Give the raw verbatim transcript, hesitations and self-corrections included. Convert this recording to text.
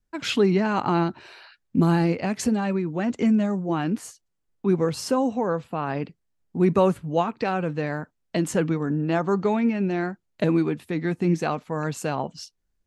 Actually, yeah. Uh, my ex and I, we went in there once. We were so horrified. We both walked out of there and said we were never going in there and we would figure things out for ourselves.